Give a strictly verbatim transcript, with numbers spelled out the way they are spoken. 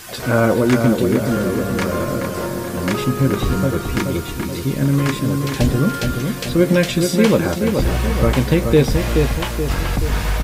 Uh, what you can uh, do, you can do uh, animation here, this is like a P H D T animation of the pendulum, so we can actually see what happens. So I can take this,